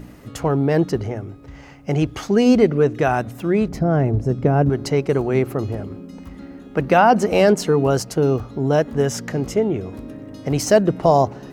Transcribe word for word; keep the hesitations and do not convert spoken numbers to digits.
tormented him. And he pleaded with God three times that God would take it away from him. But God's answer was to let this continue. And he said to Paul,